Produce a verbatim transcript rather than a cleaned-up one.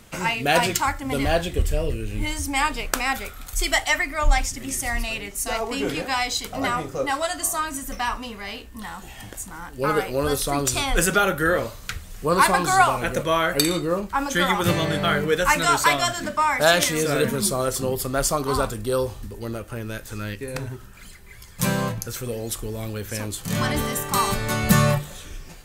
I, magic, I talked him into the magic of television. His magic, magic. See, but every girl likes to be serenaded, so yeah, I think you guys should. Like now, now, one of the songs is about me, right? No, it's not. One All of the, right, one of the songs pretend. is about a girl. One of the I'm songs a girl. Is about a At the bar. Are you a girl? I'm a Drinking girl. Drinking with a lonely heart. Wait, that's I another go, song. I go to the bar, That actually too. is Sorry. a different song. That's an old song. That song goes oh. out to Gil, but we're not playing that tonight. Yeah. That's for the old school Long Way fans. So what is this called?